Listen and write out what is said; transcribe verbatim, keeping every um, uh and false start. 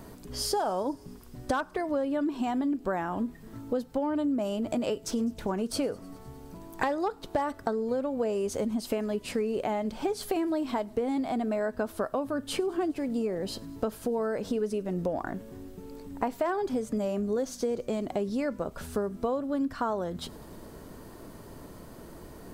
So, Doctor William Hammond Brown was born in Maine in eighteen twenty-two. I looked back a little ways in his family tree, and his family had been in America for over two hundred years before he was even born. I found his name listed in a yearbook for Bowdoin College